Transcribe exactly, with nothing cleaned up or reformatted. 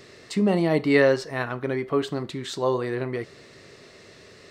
too many ideas and I'm going to be posting them too slowly. They're going to be like